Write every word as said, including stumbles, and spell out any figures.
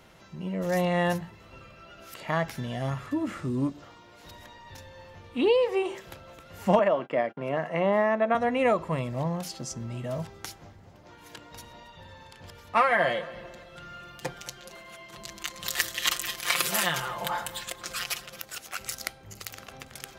Nidoran, Cacnea, Hoothoot, Eevee, Foil Cacnea, and another Nidoqueen. Well, that's just neato. Alright. Now,